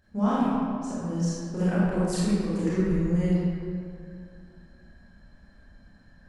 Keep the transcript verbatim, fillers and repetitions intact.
"Why?" said Liz, with an upward sweep of the drooping lid.